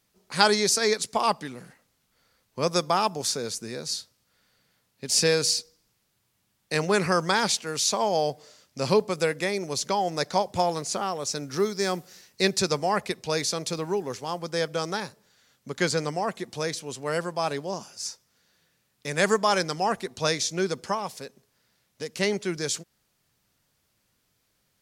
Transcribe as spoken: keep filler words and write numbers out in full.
How do you say it's popular? Well, the Bible says this. It says, and when her masters saw the hope of their gain was gone, they caught Paul and Silas and drew them into the marketplace unto the rulers. Why would they have done that? Because in the marketplace was where everybody was. And everybody in the marketplace knew the prophet that came through this.